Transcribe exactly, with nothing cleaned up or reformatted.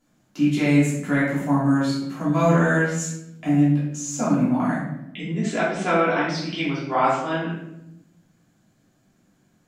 D Js, drag performers, promoters, and so many more. In this episode, I'm speaking with Roslyn